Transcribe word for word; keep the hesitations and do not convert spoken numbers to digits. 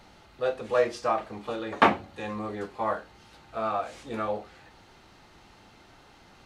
let the blade stop completely, then move your part. Uh, you know,